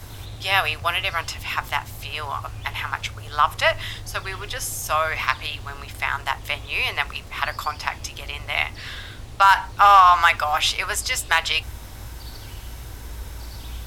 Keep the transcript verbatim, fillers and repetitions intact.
yeah, we wanted everyone to have that feel of, and how much we loved it. So we were just so happy when we found that venue and then we had a contact to get in there. But oh my gosh, it was just magic.